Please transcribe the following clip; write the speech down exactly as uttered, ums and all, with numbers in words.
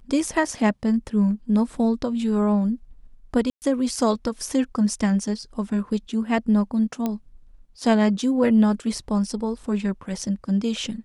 This has happened through no fault of your own, but is the result of circumstances over which you had no control, so that you were not responsible for your present condition.